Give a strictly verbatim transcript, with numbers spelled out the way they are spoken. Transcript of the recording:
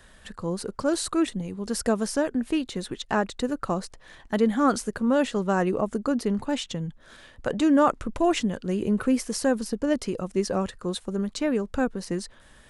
A close scrutiny will discover certain features which add to the cost and enhance the commercial value of the goods in question, but do not proportionately increase the serviceability of these articles for the material purposes